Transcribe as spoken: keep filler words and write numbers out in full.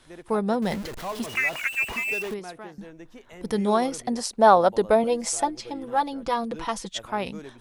For a moment, he to his friend, but the noise and the smell of the burning sent him running down the passage crying,